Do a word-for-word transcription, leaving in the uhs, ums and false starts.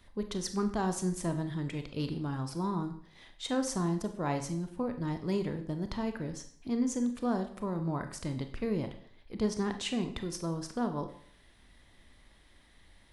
which is one thousand seven hundred eighty miles long, shows signs of rising a fortnight later than the Tigris and is in flood for a more extended period. It does not shrink to its lowest level.